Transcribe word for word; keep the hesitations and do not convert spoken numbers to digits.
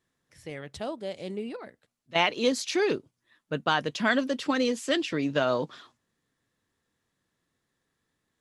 Saratoga and New York. That is true. But by the turn of the twentieth century, though,